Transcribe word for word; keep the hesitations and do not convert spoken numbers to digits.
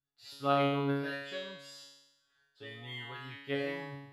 display all the sections so you knew what you're getting.